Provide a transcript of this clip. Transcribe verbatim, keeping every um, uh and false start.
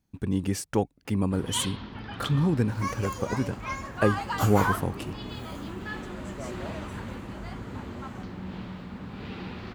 ꯀꯝꯄꯅꯤꯒꯤ ꯁ꯭ꯇꯣꯛꯀꯤ ꯃꯃꯜ ꯑꯁꯤ ꯈꯪꯍꯧꯗꯅ ꯍꯟꯊꯔꯛꯄ ꯑꯗꯨꯗ ꯑꯩ ꯑꯋꯥꯕ ꯐꯥꯎꯈꯤ꯫